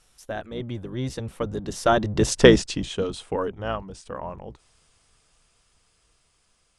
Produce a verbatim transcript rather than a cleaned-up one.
That may be the reason for the decided distaste he shows for it now, Mister Arnold.